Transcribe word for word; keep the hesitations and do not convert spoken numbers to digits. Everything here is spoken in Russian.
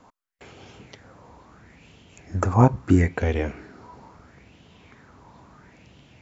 два пекаря